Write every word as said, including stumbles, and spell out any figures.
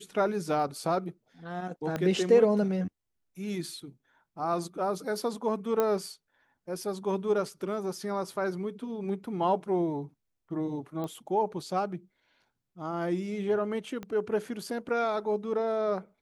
industrializado, sabe? Ah, tá. Porque tem Besteirona muito. mesmo. Isso. As, as- essas gorduras, essas gorduras trans, assim, elas fazem muito, muito mal pro, pro, pro nosso corpo, sabe? Aí, geralmente, eu eu prefiro sempre a gordura